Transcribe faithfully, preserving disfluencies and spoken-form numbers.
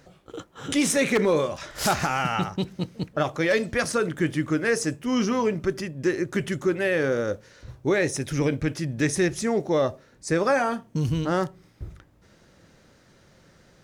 Qui c'est qui est mort? Alors, quand il y a une personne que tu connais, c'est toujours une petite... Dé... que tu connais... Euh... Ouais, c'est toujours une petite déception, quoi. C'est vrai, hein, mm-hmm. hein